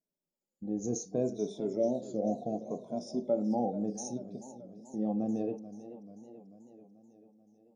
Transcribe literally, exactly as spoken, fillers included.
Les espèces de ce genre se rencontrent principalement au Mexique et en Amérique du Sud.